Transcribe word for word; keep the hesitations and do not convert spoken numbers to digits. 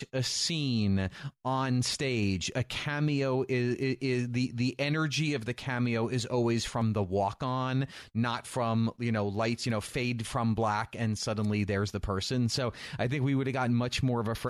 a scene on stage, a cameo is, is, is the the energy of the cameo is always from the walk on, not from, you know, lights, you know, fade from black and suddenly there's the person. So I think we would have gotten much more of a